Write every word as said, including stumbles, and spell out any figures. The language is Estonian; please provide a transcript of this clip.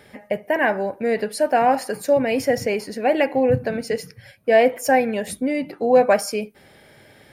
et tänavu möödub sada aastat Soome iseseisvuse väljakuulutamisest ja et sain just nüüd uue passi.